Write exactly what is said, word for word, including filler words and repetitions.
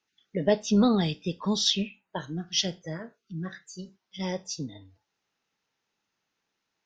Le bâtiment a été conçu par Marjatta et Martti Lahtinen.